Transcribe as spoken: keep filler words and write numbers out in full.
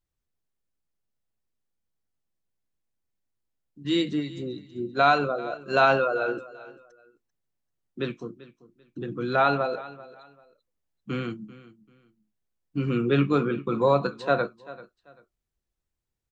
जी जी जी जी, लाल वाला, लाल वाला, बिल्कुल बिल्कुल लाल वाला। हम्म हम्म, बिल्कुल बिल्कुल, बहुत अच्छा रखा।